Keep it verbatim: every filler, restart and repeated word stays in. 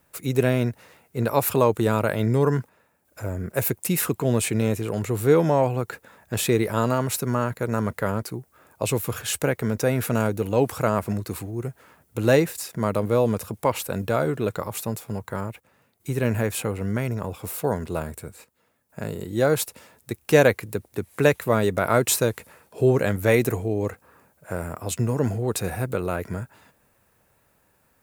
Of iedereen in de afgelopen jaren enorm um, effectief geconditioneerd is om zoveel mogelijk een serie aannames te maken naar elkaar toe. Alsof we gesprekken meteen vanuit de loopgraven moeten voeren. Beleefd, maar dan wel met gepaste en duidelijke afstand van elkaar. Iedereen heeft zo zijn mening al gevormd, lijkt het. En juist de kerk, de, de plek waar je bij uitstek hoor en wederhoor uh, als norm hoort te hebben, lijkt me.